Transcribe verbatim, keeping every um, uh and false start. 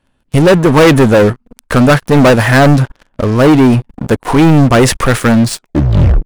He led the way thither, conducting by the hand a lady, the queen by his preference.